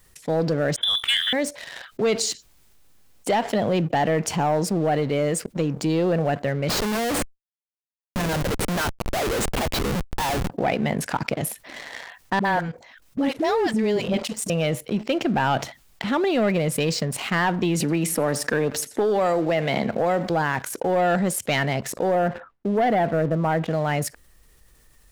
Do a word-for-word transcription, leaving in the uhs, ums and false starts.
full diverse, which definitely better tells what it is they do and what their mission is. Um, but it's not quite as catchy as White Men's Caucus. Um, what I found was really interesting is you think about how many organizations have these resource groups for women or Blacks or Hispanics or whatever the marginalized